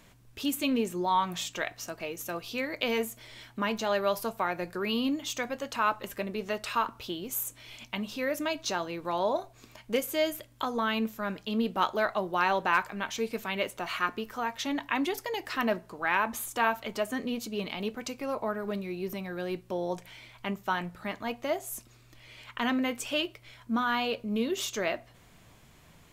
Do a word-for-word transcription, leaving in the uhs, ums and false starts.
piecing these long strips. Okay, so here is my jelly roll so far. The green strip at the top is going to be the top piece, and here is my jelly roll. This is a line from Amy Butler a while back. I'm not sure you can find it. It's the Happy Collection. I'm just going to kind of grab stuff. It doesn't need to be in any particular order when you're using a really bold and fun print like this. And I'm going to take my new strip